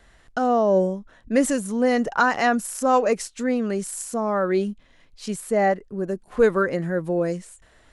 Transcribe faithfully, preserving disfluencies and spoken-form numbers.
"Oh, Missus Lynde, I am so extremely sorry," she said with a quiver in her voice.